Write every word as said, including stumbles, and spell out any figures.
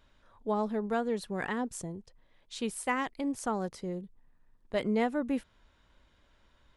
While her brothers were absent, she sat in solitude, but never before